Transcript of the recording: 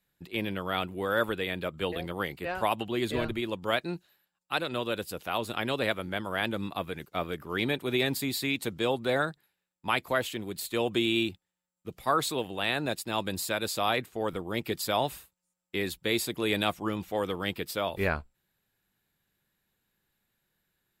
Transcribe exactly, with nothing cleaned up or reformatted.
in and around wherever they end up building yeah. the rink. It yeah. probably is yeah. going to be LeBreton. I don't know that it's a thousand. I know they have a memorandum of an of agreement with the N C C to build there. My question would still be the parcel of land that's now been set aside for the rink itself is basically enough room for the rink itself. Yeah.